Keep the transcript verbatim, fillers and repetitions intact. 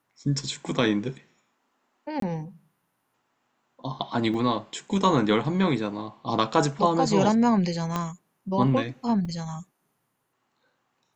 진짜 축구단인데? 응. 아, 아니구나. 축구단은 열한 명이잖아. 아, 나까지 너까지 포함해서. 열한 명 하면 되잖아. 너가 맞네. 골키퍼 하면 되잖아.